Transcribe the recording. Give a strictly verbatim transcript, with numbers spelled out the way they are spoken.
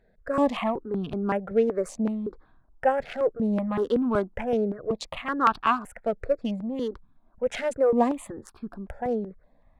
God help me in my grievous need. God help me in my inward pain, which cannot ask for pity's meed, which has no license to complain.